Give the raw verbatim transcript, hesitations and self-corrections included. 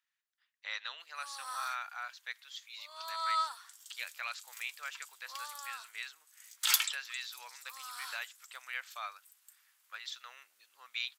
É, não em relação a, a aspectos físicos, né? Mas que, que elas comentam, eu acho que acontece nas empresas mesmo, que muitas vezes o homem não dá credibilidade porque a mulher fala. Mas isso não, no ambiente